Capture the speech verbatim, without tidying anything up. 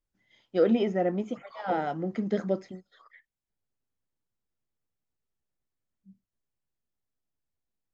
يقول لي اذا رميتي حاجه ممكن تخبط فيه.